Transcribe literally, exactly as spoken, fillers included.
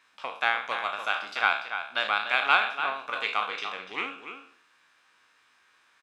ថតតាមប្រវត្តិសាស្ត្រជាច្រើនដែលបានកើតឡើងក្នុងប្រទេសកម្ពុជាទាំងមូល